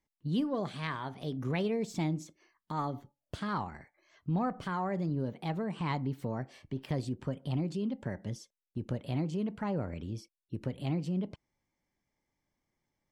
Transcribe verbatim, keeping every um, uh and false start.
you will have a greater sense of power, more power than you have ever had before, because you put energy into purpose, you put energy into priorities, you put energy into